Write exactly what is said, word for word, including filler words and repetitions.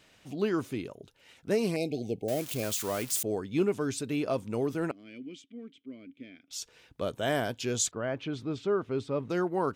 Learfield. They handle the broadcast rights for University of Northern Iowa sports broadcasts, but that just scratches the surface of their work.